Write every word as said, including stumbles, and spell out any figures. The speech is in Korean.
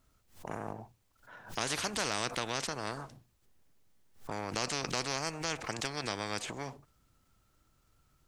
어, 아직 한 달 남았다고 하잖아. 어, 나도, 나도 한 달 반 정도 남아가지고,